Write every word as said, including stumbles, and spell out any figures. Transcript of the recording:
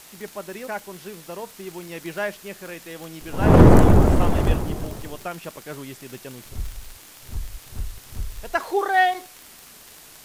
тебе подарил, как он жив-здоров, ты его не обижаешь, нехера, ты его не обижаешь, на самой верхней полке, вот там сейчас покажу, если дотянусь. Это хурей!